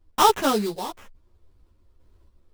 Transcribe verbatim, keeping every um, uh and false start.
I'll tell you what.